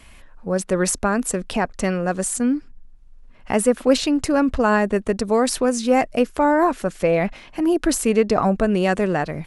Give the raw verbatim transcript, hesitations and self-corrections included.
was the response of Captain Levison, as if wishing to imply that the divorce was yet a far-off affair, and he proceeded to open the other letter.